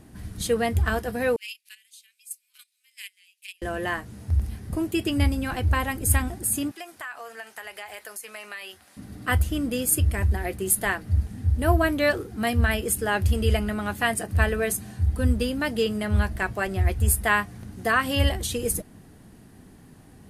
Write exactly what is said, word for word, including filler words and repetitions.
She went out of her way para siya mismo ang umalalay kay Lola. Kung titingnan ninyo ay parang isang simpleng tao lang talaga etong si Maymay at hindi sikat na artista. No wonder Maymay is loved hindi lang ng mga fans at followers kundi maging ng mga kapwa niya artista dahil she is